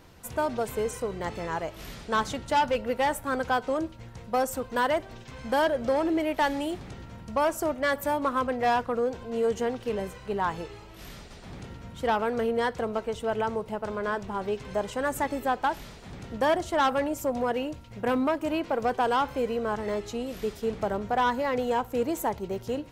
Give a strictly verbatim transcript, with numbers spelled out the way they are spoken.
Buses सोडण्यात येणार आहे। नाशिकच्या वेगवेगळ्या स्थानकातून बस सुटणार आहेत। दर दोन मिनिटांनी बस सोडण्याचं महामंडळाकडून नियोजन केलं गेलं आहे। श्रावण महिन्यात त्र्यंबकेश्वरला मोठ्या प्रमाणात भाविक दर्शनासाठी जातात। दर श्रावणी सोमवारी ब्रह्मगिरी पर्वताला फेरी मारण्याची देखील परंपरा आहे आणि या फेरीसाठी देखील